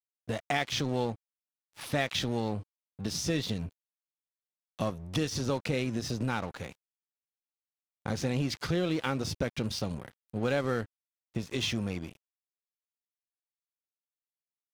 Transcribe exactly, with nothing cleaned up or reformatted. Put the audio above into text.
the actual factual decision of this is okay, this is not okay. Like I said, and he's clearly on the spectrum somewhere, whatever his issue may be.